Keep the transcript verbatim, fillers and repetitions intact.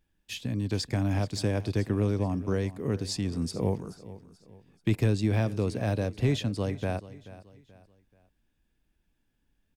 And you just kind of have to say, I have to take a really long break or the season's over. Because you have those adaptations like that.